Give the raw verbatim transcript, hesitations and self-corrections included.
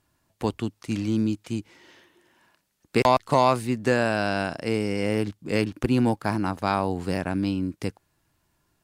po' tutti i limiti. Però il Covid è il, è il primo carnaval veramente